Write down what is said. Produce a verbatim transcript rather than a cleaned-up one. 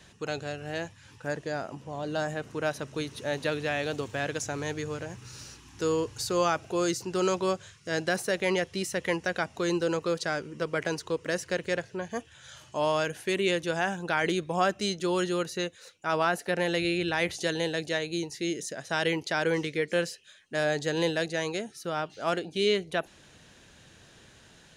पूरा घर है, घर का मोहल्ला है पूरा, सब कोई जग जाएगा। दोपहर का समय भी हो रहा है। तो सो आपको इस दोनों को दस सेकंड या तीस सेकंड तक आपको इन दोनों को द बटन्स को प्रेस करके रखना है। और फिर ये जो है गाड़ी बहुत ही ज़ोर ज़ोर से आवाज़ करने लगेगी, लाइट्स जलने लग जाएगी, इसकी सारे चारों इंडिकेटर्स जलने लग जाएंगे। सो आप और ये जब